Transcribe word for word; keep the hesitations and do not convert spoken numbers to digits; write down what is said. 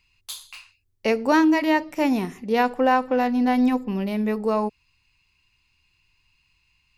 Eggwanga lya Kenya lyakulaakulanira nnyo ku mulembe gwa